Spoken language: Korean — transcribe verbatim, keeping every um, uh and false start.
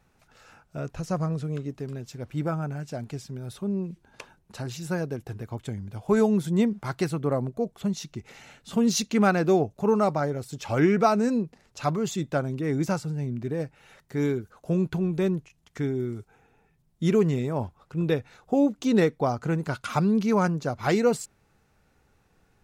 어, 타사 방송이기 때문에 제가 비방은 하지 않겠습니다. 손 잘 씻어야 될 텐데 걱정입니다. 호용수님, 밖에서 돌아오면 꼭 손 씻기. 손 씻기만 해도 코로나 바이러스 절반은 잡을 수 있다는 게 의사 선생님들의 그 공통된 그 이론이에요. 그런데 호흡기 내과, 그러니까 감기 환자, 바이러스